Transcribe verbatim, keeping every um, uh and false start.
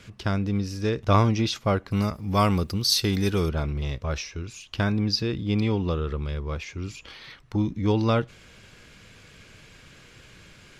kendimizde daha önce hiç farkına varmadığımız şeyleri öğrenmeye başlıyoruz. Kendimize yeni yollar aramaya başlıyoruz. Bu yollar